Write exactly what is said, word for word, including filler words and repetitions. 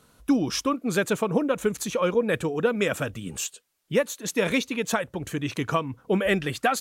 Du Stundensätze von hundertfünfzig Euro netto oder mehr verdienst. Jetzt ist der richtige Zeitpunkt für dich gekommen, um endlich das